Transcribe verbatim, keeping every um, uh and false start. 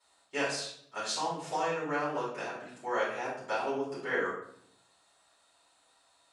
Yes, I saw him flying around like that before I had the battle with the bear.